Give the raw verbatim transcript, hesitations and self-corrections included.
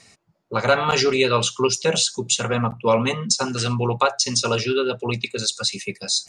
La gran majoria dels clústers que observem actualment s'han desenvolupat sense l'ajuda de polítiques específiques.